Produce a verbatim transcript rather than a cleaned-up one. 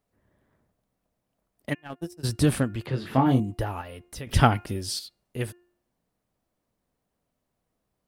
And now this is different because Vine died. TikTok is, if